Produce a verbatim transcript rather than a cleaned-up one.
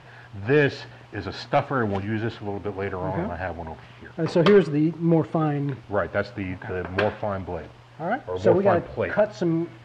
This is a stuffer, and we'll use this a little bit later on, okay. and I have one over here. And so here's the more fine... Right, that's the, the more fine blade. All right, so we got to cut some